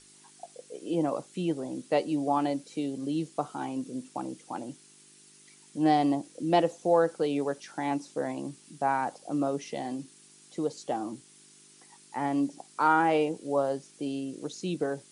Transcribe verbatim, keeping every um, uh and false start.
you know, a feeling that you wanted to leave behind in twenty twenty. And then metaphorically, you were transferring that emotion to a stone. And I was the receiver